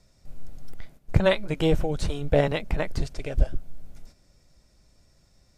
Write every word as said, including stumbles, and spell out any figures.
Connect the Gear fourteen bayonet connectors together.